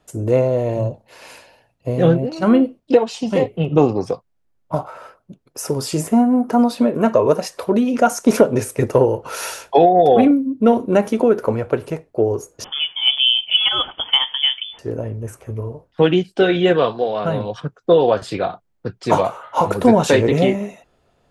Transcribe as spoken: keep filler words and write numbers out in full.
で、でも、うえーちなみんに、でも自然、はい。うん、どうぞどうぞ。あ、そう、自然楽しめる。なんか私鳥が好きなんですけど、鳥おー、の鳴き声とかもやっぱり結構知れないんですけど。鳥といえばもうあはい。の、白頭鷲が、こっちあ、は、もう絶白頭鷲、対的、ええ